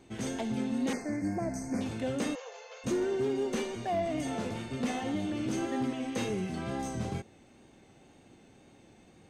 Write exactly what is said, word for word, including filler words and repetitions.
and you never let me go. Ooh, baby, now you're leaving me.